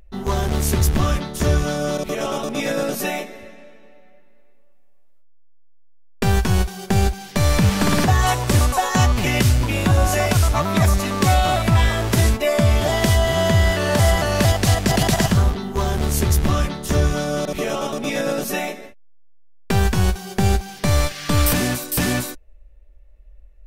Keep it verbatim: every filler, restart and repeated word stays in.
one oh six point two Pure Music. Back to back in music of yesterday and today. one oh six point two Pure Music.